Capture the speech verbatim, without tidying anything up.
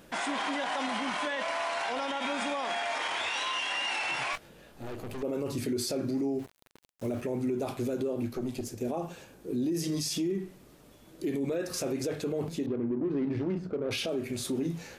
Soutenir comme vous le faites, on en a besoin. Quand on voit maintenant qu'il fait le sale boulot en l'appelant le Dark Vador du comique, et cetera, les initiés et nos maîtres savent exactement qui est Jamel Debbouze et ils jouissent comme un chat avec une souris